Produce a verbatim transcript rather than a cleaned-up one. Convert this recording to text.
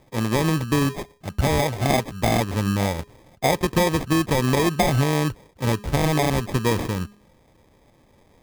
in women's boots, apparel, hats, bags, and more. Ultra Curvis boots are made by hand in a time-honored tradition.